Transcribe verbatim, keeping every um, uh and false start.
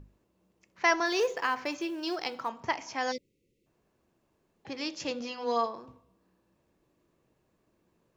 Families are facing new and complex challenges in a rapidly changing world.